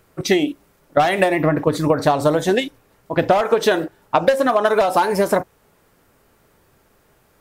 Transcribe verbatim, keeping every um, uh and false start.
నుంచి రాయండి అనేటువంటి క్వశ్చన్ కూడా చాలాసార్లు వచ్చింది. ఓకే, థర్డ్ క్వశ్చన్, అభ్యసన వనరుగా సాంఘిక శాస్త్ర